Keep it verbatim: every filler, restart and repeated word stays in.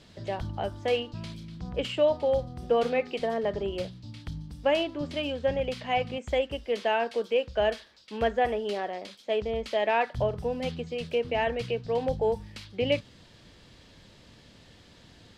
बच्चा अब सही इस शो को डोरमेट की तरह लग रही है। वहीं दूसरे यूज़र ने लिखा है कि सई के किरदार को देखकर मज़ा नहीं आ रहा है। सई ने सैराट और गुम है किसी के प्यार में के प्रोमो को डिलीट